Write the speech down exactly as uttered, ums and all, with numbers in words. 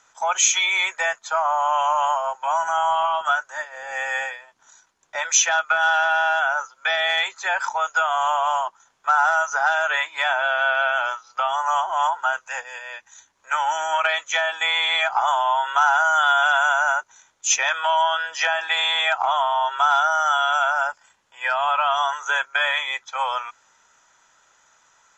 خورشید تابان آمده، امشب از بیت خدا مظهر یزدان آمده. نور جلی آمد چه منجلی آمد، یاران ز بیت